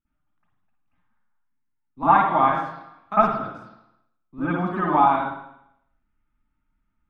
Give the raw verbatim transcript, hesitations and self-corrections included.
Likewise, husbands, live with your wives